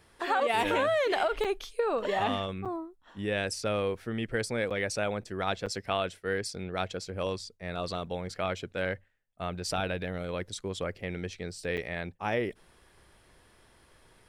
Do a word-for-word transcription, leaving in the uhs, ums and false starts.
How yeah. fun. Okay, cute. Yeah. Um, yeah, so for me personally, like I said, I went to Rochester College first in Rochester Hills, and I was on a bowling scholarship there. Um, decided I didn't really like the school, so I came to Michigan State, and I